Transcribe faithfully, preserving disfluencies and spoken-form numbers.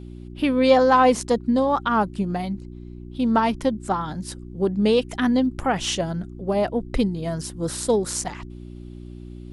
He realized that no argument he might advance would make an impression where opinions were so set.